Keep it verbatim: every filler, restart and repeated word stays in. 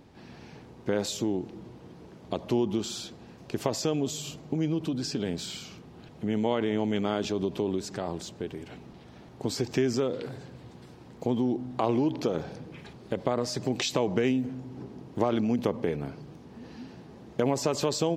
Peço a todos que façamos um minuto de silêncio, em memória e em homenagem ao doutor Luiz Carlos Pereira. Com certeza, quando a luta é para se conquistar o bem, vale muito a pena. É uma satisfação